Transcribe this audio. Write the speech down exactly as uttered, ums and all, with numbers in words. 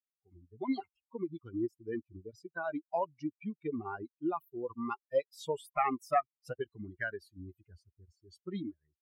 come indemoniati. Come dico ai miei studenti universitari, oggi più che mai la forma è sostanza. Saper comunicare significa sapersi esprimere.